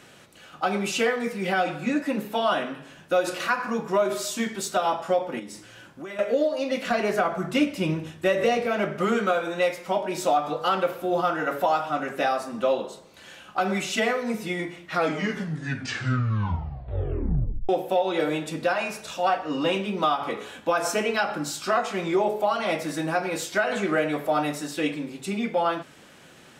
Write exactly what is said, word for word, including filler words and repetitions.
I'm going to be sharing with you how you can find those capital growth superstar properties where all indicators are predicting that they're going to boom over the next property cycle under four hundred thousand dollars to five hundred thousand dollars. I'm going to be sharing with you how you can continue portfolio in today's tight lending market by setting up and structuring your finances and having a strategy around your finances so you can continue buying